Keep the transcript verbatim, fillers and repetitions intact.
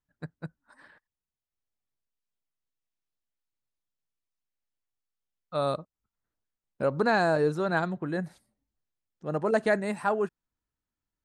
اه. ربنا يرزقنا يا عم كلنا. وانا بقول لك يعني ايه، حوش.